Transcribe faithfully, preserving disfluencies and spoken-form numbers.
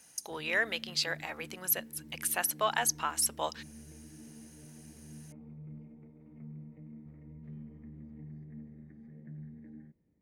school year, making sure everything was as accessible as possible.